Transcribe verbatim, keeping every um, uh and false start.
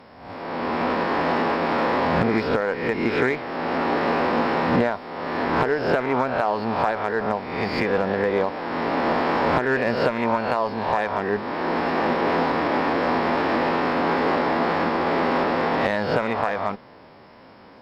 Maybe start at fifty-three. Yeah, one hundred seventy-one thousand five hundred. No, you can see that on the video. one hundred seventy-one thousand five hundred. And seventy-five hundred.